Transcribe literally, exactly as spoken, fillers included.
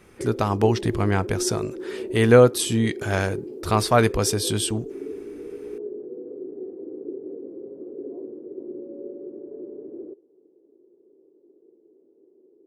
Là, tu embauches tes premières personnes. Et là, tu euh, transfères des processus où